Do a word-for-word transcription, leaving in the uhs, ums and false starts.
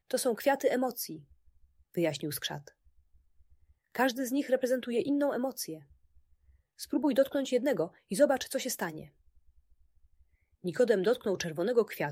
To są kwiaty emocji, wyjaśnił skrzat. Każdy z nich reprezentuje inną emocję. Spróbuj dotknąć jednego i zobacz, co się stanie. Nikodem dotknął czerwonego kwiatu